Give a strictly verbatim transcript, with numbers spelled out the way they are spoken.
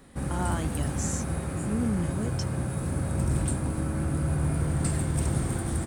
Ah, yes. You know it.